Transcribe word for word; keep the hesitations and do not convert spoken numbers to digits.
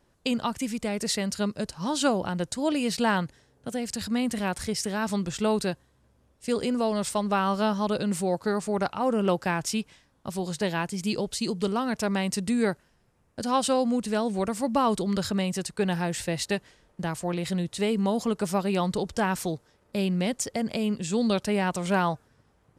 In activiteitencentrum Het Hazo aan de Troilliuslaan. Dat heeft de gemeenteraad gisteravond besloten. Veel inwoners van Waalre hadden een voorkeur voor de oude locatie, maar volgens de raad is die optie op de lange termijn te duur. Het Hazo moet wel worden verbouwd om de gemeente te kunnen huisvesten. Daarvoor liggen nu twee mogelijke varianten op tafel. Eén met en één zonder theaterzaal.